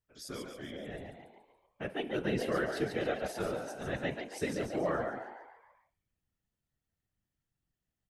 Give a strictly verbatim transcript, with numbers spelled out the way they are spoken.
episode for you. I think that these were two good episodes, and I think season four